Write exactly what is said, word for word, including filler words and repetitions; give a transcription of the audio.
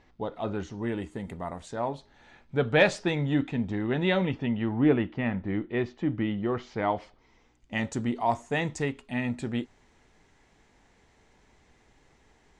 what others really think about ourselves. The best thing you can do, and the only thing you really can do, is to be yourself and to be authentic and to be